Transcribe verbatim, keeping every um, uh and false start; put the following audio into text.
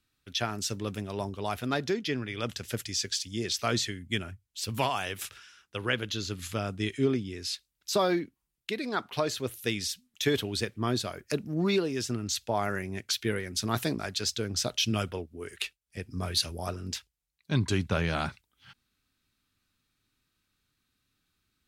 a chance of living a longer life. And they do generally live to fifty, sixty years, those who, you know, survive the ravages of uh, their early years. So getting up close with these turtles at Mozo, it really is an inspiring experience. And I think they're just doing such noble work at Mozo Island. Indeed they are.